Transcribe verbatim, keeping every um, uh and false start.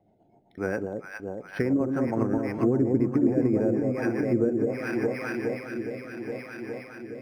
ஷேன்வாட்சன் மகனை ஓடி பிடித்து விளையாடுகிறார் இவர்.